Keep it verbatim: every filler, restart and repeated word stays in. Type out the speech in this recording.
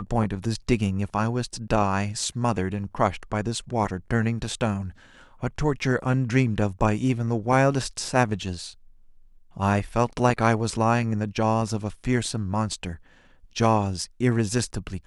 the point of this digging if I was to die smothered and crushed by this water turning to stone, a torture undreamed of by even the wildest savages. I felt like I was lying in the jaws of a fearsome monster, jaws irresistibly